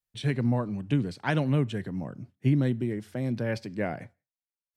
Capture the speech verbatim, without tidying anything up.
Jacob Martin would do this. I don't know Jacob Martin. He may be a fantastic guy.